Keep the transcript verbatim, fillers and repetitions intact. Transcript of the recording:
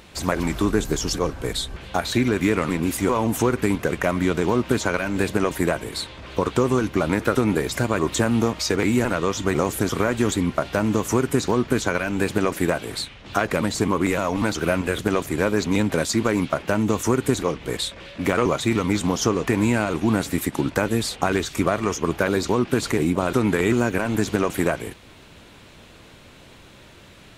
magnitudes de sus golpes. Así le dieron inicio a un fuerte intercambio de golpes a grandes velocidades. Por todo el planeta donde estaba luchando se veían a dos veloces rayos impactando fuertes golpes a grandes velocidades. Akame se movía a unas grandes velocidades mientras iba impactando fuertes golpes. Garou así lo mismo, solo tenía algunas dificultades al esquivar los brutales golpes que iba a donde él a grandes velocidades.